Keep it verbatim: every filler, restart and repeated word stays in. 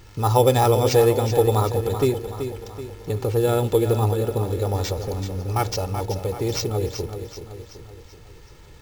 Más jóvenes a lo mejor se dedican un poco más a competir, y entonces ya un poquito más mayores cuando digamos eso, en marcha, no a competir sino a disfrutar.